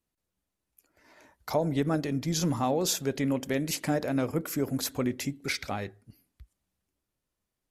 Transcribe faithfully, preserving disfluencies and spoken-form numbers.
Kaum jemand in diesem Haus wird die Notwendigkeit einer Rückführungspolitik bestreiten.